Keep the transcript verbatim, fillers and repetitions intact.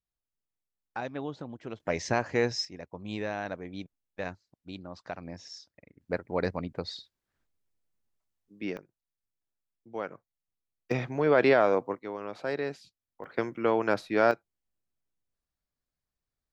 A mí me gustan mucho los paisajes y la comida, la bebida, vinos, carnes, eh, ver lugares bonitos. Bien, bueno, es muy variado porque Buenos Aires, por ejemplo, una ciudad